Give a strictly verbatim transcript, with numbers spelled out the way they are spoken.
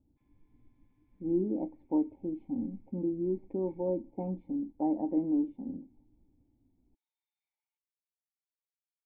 Re-exportation can be used to avoid sanctions by other nations.